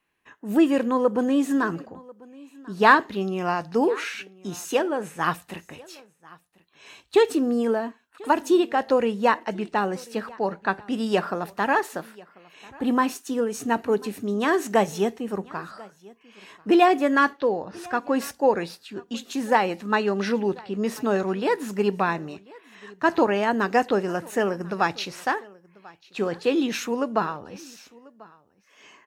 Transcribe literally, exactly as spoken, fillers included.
вывернула бы наизнанку. Я приняла душ и села завтракать. Тетя Мила, в квартире которой я обитала с тех пор, как переехала в Тарасов, примостилась напротив меня с газетой в руках. Глядя на то, с какой скоростью исчезает в моем желудке мясной рулет с грибами, который она готовила целых два часа, тетя лишь улыбалась.